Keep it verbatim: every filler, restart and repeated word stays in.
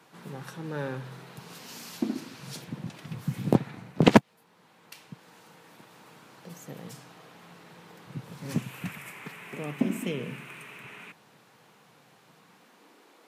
มาเข้ามาใส่ตัวที่สี่